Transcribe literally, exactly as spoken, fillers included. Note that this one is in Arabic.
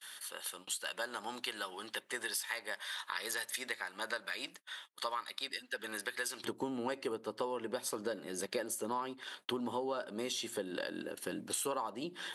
ف- في مستقبلنا، ممكن لو انت بتدرس حاجه عايزها تفيدك على المدى البعيد. وطبعا اكيد انت بالنسبه لك لازم تكون مواكب التطور اللي بيحصل ده، لأن الذكاء الاصطناعي طول ما هو ماشي في ال- ال- في ال- بالسرعه دي